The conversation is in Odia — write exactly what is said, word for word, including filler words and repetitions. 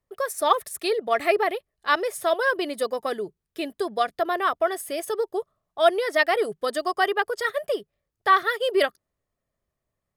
ଙ୍କ ସଫ୍ଟ ସ୍କିଲ୍ ବଢ଼ାଇବାରେ ଆମେ ସମୟ ବିନିଯୋଗ କଲୁ, କିନ୍ତୁ ବର୍ତ୍ତମାନ ଆପଣ ସେସବୁକୁ ଅନ୍ୟ ଜାଗାରେ ଉପଯୋଗ କରିବାକୁ ଚାହାଁନ୍ତି, ତାହା ହିଁ ବିରକ୍ତ